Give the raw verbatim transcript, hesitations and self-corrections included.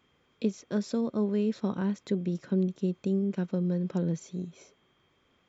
it's also a way for us to be communicating government policies